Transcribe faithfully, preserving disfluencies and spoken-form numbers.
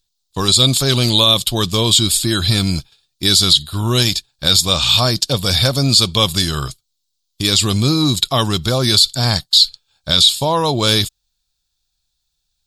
For his unfailing love toward those who fear him is as great as the height of the heavens above the earth. He has removed our rebellious acts as far away